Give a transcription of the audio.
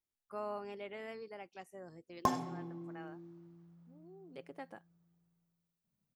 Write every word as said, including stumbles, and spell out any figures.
Con el héroe débil de la clase dos, estoy viendo la segunda temporada. Mm, ¿De qué trata?